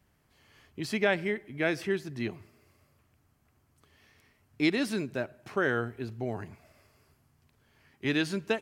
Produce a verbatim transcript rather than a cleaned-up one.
You see, guys, here's the deal. It isn't that prayer is boring. It isn't that